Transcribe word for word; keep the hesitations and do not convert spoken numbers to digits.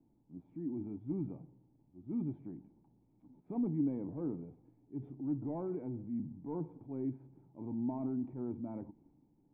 The street was Azusa, Azusa Street. Some of you may have heard of this. It's regarded as the birthplace of the modern charismatic.